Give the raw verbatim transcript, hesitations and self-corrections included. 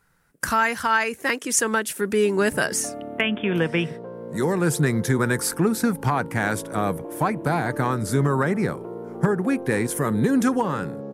Kai Hai, thank you so much for being with us. Thank you, Libby. You're listening to an exclusive podcast of Fight Back on Zoomer Radio. Heard weekdays from noon to one.